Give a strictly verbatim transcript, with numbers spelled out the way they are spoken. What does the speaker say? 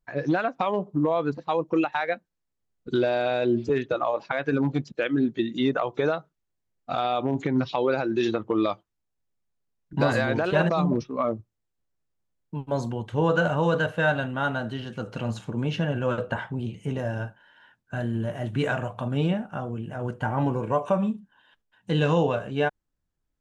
لا انا افهمه ان هو بتحول كل حاجه للديجيتال، او الحاجات اللي ممكن تتعمل بالايد او كده آه ممكن نحولها للديجيتال كلها. ده يعني ده مظبوط اللي انا يعني. فاهمه شو. مظبوط، هو ده هو ده فعلا معنى ديجيتال ترانسفورميشن، اللي هو التحويل الى ال- البيئة الرقمية او ال- او التعامل الرقمي، اللي هو